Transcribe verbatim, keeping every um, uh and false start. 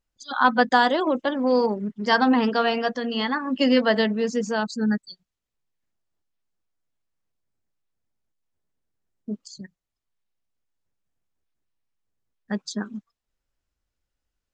जो आप बता रहे हो होटल, वो ज्यादा महंगा वहंगा तो नहीं है ना, क्योंकि बजट भी उस हिसाब से होना चाहिए। अच्छा। अच्छा।